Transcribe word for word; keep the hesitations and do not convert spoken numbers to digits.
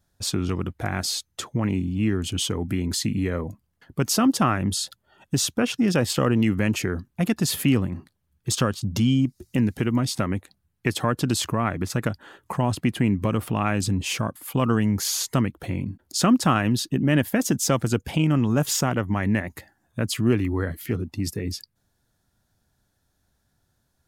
over the past twenty years or so being C E O. But sometimes, especially as I start a new venture, I get this feeling. It starts deep in the pit of my stomach. It's hard to describe. It's like a cross between butterflies and sharp fluttering stomach pain. Sometimes it manifests itself as a pain on the left side of my neck. That's really where I feel it these days.